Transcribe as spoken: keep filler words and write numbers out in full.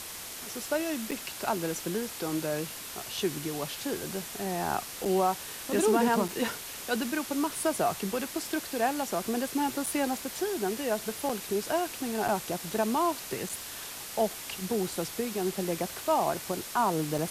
Så Sverige har ju byggt alldeles för lite under ja, tjugo års tid. Eh, och det som har hänt, ja, ja, det beror på en massa saker, både på strukturella saker, men det som har hänt den senaste tiden det är att befolkningsökningen har ökat dramatiskt och bostadsbyggandet har legat kvar på en alldeles